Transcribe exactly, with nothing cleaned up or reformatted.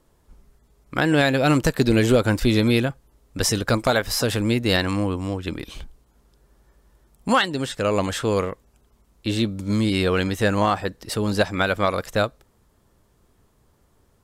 مع انه يعني انا متأكد ان الاجواء كانت فيه جميلة، بس اللي كان طالع في السوشيال ميديا يعني مو مو جميل. مو عندي مشكلة والله مشهور يجيب مية ولا ميتين واحد يسوون زحمة على في معرض الكتاب،